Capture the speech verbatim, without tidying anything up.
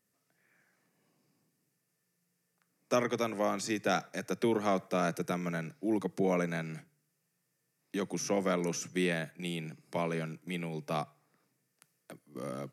Tarkoitan vaan sitä, että turhauttaa, että tämmönen ulkopuolinen joku sovellus vie niin paljon minulta ö,